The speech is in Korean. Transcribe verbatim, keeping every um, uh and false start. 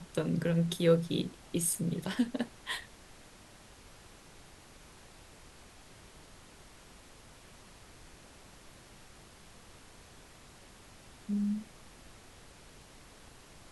어떤 그런 기억이 있습니다. 음.